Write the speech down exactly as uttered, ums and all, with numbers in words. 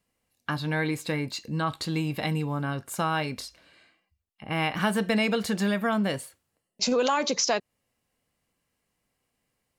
at an early stage not to leave anyone outside. Uh, has it been able to deliver on this? To a large extent.